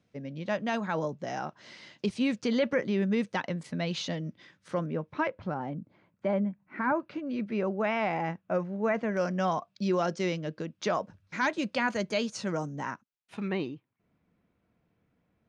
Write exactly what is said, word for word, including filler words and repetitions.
and you don't know how old they are. If you've deliberately removed that information from your pipeline, then how can you be aware of whether or not you are doing a good job? How do you gather data on that? For me,